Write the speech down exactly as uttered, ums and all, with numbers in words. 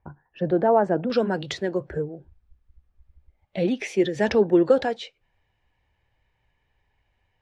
że dodała za dużo magicznego pyłu. Eliksir zaczął bulgotać